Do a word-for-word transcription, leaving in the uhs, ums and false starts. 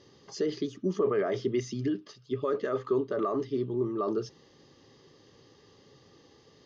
hauptsächlich Uferbereiche besiedelt, die heute aufgrund der Landhebung im Landes